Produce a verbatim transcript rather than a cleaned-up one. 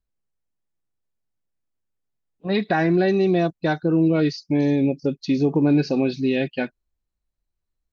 नहीं, टाइमलाइन नहीं, मैं अब क्या करूंगा इसमें, मतलब चीजों को मैंने समझ लिया है क्या।